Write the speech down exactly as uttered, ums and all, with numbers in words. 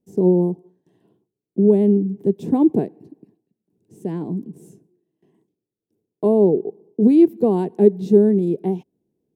So when the trumpet sounds, oh, we've got a journey ahead.